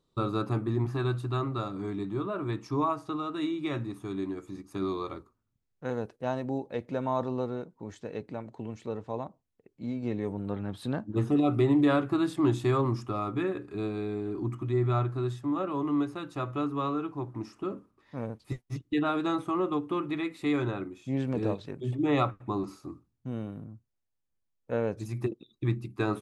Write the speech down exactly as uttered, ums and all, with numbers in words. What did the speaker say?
Zaten bilimsel açıdan da öyle diyorlar ve çoğu hastalığa da iyi geldiği söyleniyor fiziksel olarak. Evet yani bu eklem ağrıları, bu işte eklem kulunçları falan iyi geliyor bunların hepsine. Mesela benim bir arkadaşımın şey olmuştu abi. e, Utku diye bir arkadaşım var. Onun mesela çapraz bağları kopmuştu. Evet. Fizik tedaviden sonra doktor direkt şey önermiş. Yüzme E, tavsiye ediyorsun. yüzme yapmalısın. Hmm. Evet. Fizik tedavisi bittikten